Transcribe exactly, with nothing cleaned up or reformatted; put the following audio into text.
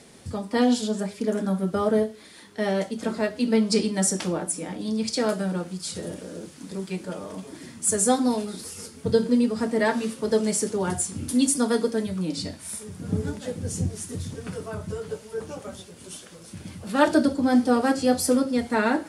Też, że za chwilę będą wybory i trochę i będzie inna sytuacja. I nie chciałabym robić drugiego sezonu z podobnymi bohaterami w podobnej sytuacji. Nic nowego to nie wniesie. Warto dokumentować i absolutnie tak.